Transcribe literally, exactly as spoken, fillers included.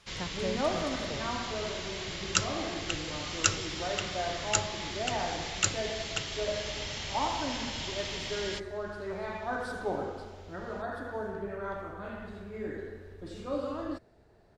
Captain. We know from the account of the mother was in Montreal. She was writing back home to the dad. She said that often at these various courts they would have harpsichords. Remember, the harpsichord has been around for hundreds of years. But she goes on to